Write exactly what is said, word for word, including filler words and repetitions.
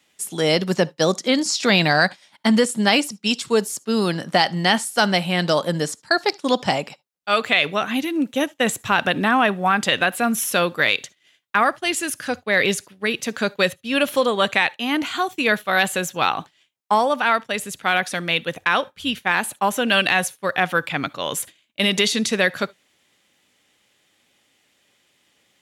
lid with a built-in strainer and this nice beechwood spoon that nests on the handle in this perfect little peg. Okay, well, I didn't get this pot, but now I want it. That sounds so great. Our Place's cookware is great to cook with, beautiful to look at, and healthier for us as well. All of Our Place's products are made without P FAS, also known as forever chemicals. In addition to their cook